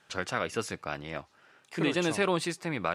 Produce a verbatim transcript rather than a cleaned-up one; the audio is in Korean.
절차가 있었을 거 아니에요. 근데 그렇죠. 이제는 새로운 시스템이